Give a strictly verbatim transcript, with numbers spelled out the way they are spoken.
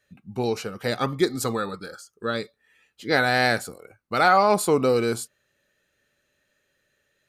bullshit, okay? I'm getting somewhere with this, right? She got an ass on her. But I also noticed